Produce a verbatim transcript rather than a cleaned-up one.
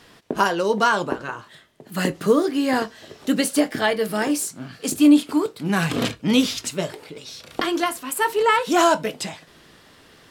Hallo, Barbara. Walpurgia, du bist ja kreideweiß. Ist dir nicht gut? Nein, nicht wirklich. Ein Glas Wasser vielleicht? Ja, bitte.